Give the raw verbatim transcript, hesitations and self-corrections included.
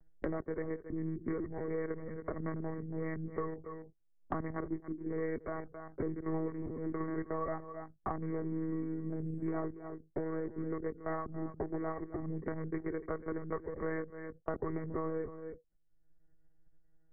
el principio y moverme en el movimiento, manejar bicicleta, el running, el running ahora a nivel mundial, poder lo que está muy popular, mucha gente quiere estar saliendo a correr, está corriendo de